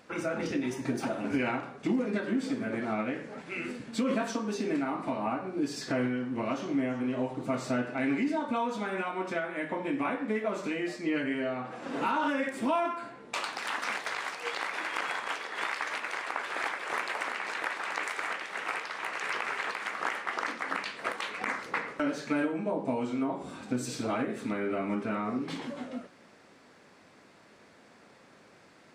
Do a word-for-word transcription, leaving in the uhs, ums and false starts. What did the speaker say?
Ihr seid nicht der nächste Künstler. Ja, du interviewst ihn ja, den Arek. So, ich habe schon ein bisschen den Namen verraten. Es ist keine Überraschung mehr, wenn ihr aufgepasst seid. Ein Riesenapplaus, meine Damen und Herren. Er kommt den weiten Weg aus Dresden hierher. Arek Frock! Das ist eine kleine Umbaupause noch. Das ist live, meine Damen und Herren.